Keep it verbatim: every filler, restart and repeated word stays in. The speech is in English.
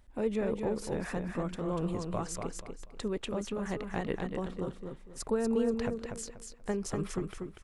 Hojo also had brought along his basket, to which Oslo had added a bottle of square meal tablets and some fruit.